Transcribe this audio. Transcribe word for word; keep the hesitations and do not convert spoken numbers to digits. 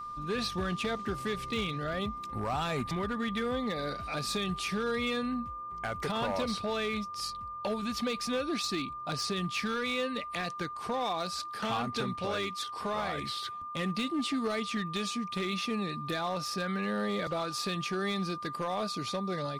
This, we're in chapter fifteen, right? Right. What are we doing? A, a centurion at the contemplates... cross. Oh, this makes another C. A centurion at the cross contemplates, contemplates Christ. Christ. And didn't you write your dissertation at Dallas Seminary about centurions at the cross or something like